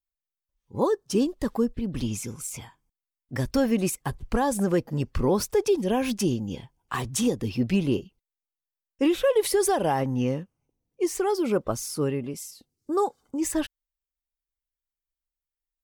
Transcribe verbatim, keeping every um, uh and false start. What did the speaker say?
Вот день такой приблизился. Готовились отпраздновать не просто день рождения, а деда юбилей. Решали все заранее и сразу же поссорились. Ну, не сошлись.